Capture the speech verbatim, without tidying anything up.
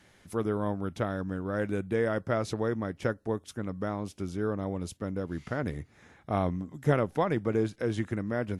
for their own retirement, right? The day I pass away, my checkbook's going to balance to zero, and I want to spend every penny. Um, kind of funny, but as, as you can imagine,